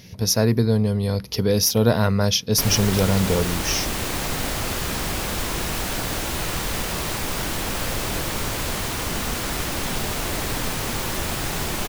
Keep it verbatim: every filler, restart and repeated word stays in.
پسری به دنیا میاد که به اصرار عمش اسمشو میذارن داریوش.